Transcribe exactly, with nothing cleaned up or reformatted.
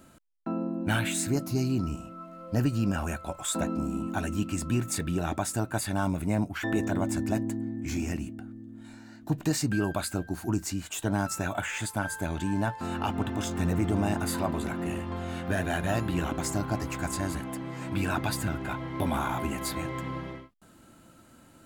Náš svět je jiný. Nevidíme ho jako ostatní, ale díky sbírce Bílá pastelka se nám v něm už dvacet pět let žije líp. Kupte si Bílou pastelku v ulicích čtrnáctého až šestnáctého října a podpořte nevidomé a slabozraké. w w w tečka bílá pastelka tečka cé zet. Bílá pastelka pomáhá vidět svět.